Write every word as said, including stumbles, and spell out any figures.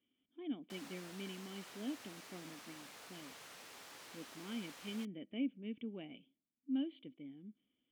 I don't think there are many mice left on Farmer Brown's place. It's my opinion that they've moved away, most of them.